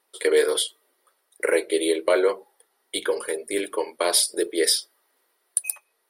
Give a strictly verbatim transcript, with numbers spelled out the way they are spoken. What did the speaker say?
Quevedos, requerí el palo y con gentil compás de pies